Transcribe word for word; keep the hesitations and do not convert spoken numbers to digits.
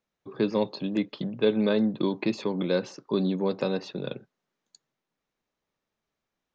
Il représente l'équipe d'Allemagne de hockey sur glace au niveau international.